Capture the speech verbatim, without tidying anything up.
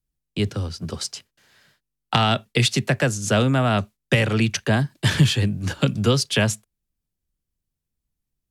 je toho dosť. A ešte taká zaujímavá perlička, že do, dosť často